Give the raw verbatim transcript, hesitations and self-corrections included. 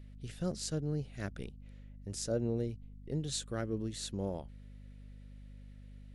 he felt suddenly happy and suddenly indescribably small.